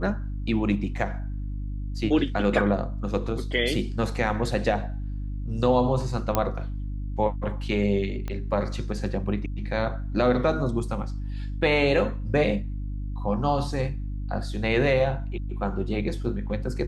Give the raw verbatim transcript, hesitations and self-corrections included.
y Buriticá. Sí, Buriticá. Al otro lado. Nosotros okay. sí, nos quedamos allá. No vamos a Santa Marta porque el parche pues allá en Buriticá, la verdad nos gusta más. Pero ve, conoce, hazte una idea y cuando llegues pues me cuentas que